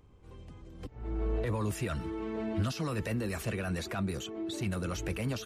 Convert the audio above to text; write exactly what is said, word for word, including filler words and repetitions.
Evolución. No solo depende de hacer grandes cambios, sino de los pequeños